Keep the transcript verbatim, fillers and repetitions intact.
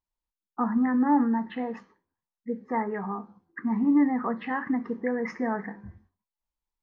Огняном на честь вітця його в княгининих очах накипіли сльози.